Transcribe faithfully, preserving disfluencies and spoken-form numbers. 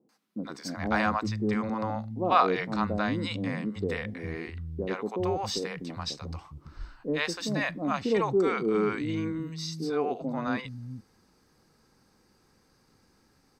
なんですかね、過ちっていうものは、えー、寛大に、えー、見て、えー、やることをしてきましたと。えー、そして、まあ、広く陰湿を行い、